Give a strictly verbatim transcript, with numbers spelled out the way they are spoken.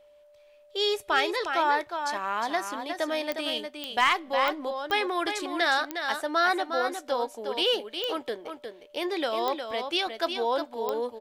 ఈ spinal cord చాలా సున్నితమైనది. Back bone ముప్పై మూడు చిన్న అసమాన బోన్స్ తో కూడి ఉంటుంది. ఇందులో ప్రతి ఒక్క బోన్ కు